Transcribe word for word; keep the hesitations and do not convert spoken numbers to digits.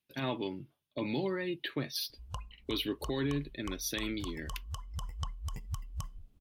The album "Amore Twist" was recorded in the same year.